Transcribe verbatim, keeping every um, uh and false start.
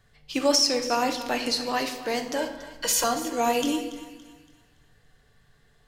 He was survived by his wife Brenda, a son Riley,